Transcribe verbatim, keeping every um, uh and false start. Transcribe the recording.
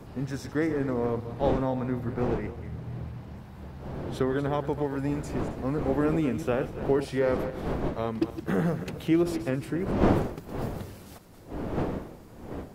and just great in uh, all-in-all maneuverability. So we're gonna hop up over the on the, over on the inside. Of course, you have um, keyless entry.